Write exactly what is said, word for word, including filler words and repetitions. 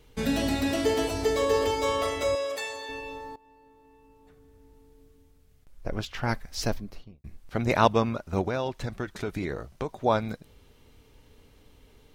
That was track seventeen from the album The Well-Tempered Clavier, Book One,